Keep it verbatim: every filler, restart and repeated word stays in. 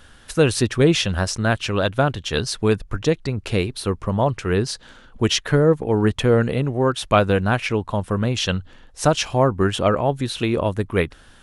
Their situation has natural advantages with projecting capes or promontories which curve or return inwards by their natural conformation. Such harbors are obviously of the great